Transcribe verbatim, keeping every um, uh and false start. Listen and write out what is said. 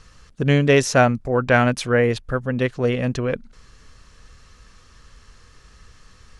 The noonday sun poured down its rays perpendicularly into it.